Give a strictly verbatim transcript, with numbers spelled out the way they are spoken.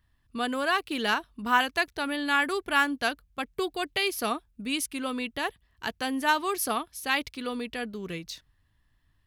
Monera किला भारतक तमिलनाडु प्रान्तक पट्टुकोट्टईसँ बीस किलोमीटर आ तंजावुरसँ साठि किलोमीटर दूर अछि।